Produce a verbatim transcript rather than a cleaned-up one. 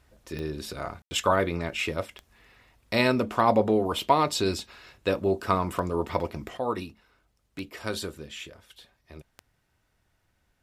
is uh, describing that shift, and the probable responses that will come from the Republican Party because of this shift. And